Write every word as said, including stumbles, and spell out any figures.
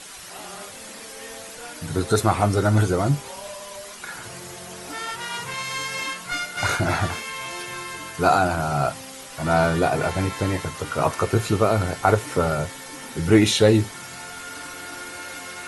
انت كنت بتسمع حمزة نمر زمان؟ لا انا انا لا الاغاني التانية كنت ك- كطفل بقى عارف آه، ابريق الشاي.